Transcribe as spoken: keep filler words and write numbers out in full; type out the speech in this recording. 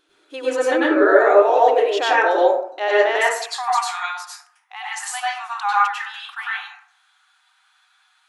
He was a member of Albany Chapel at Essex Crossroads, and is the slave of Doctor B. Crane.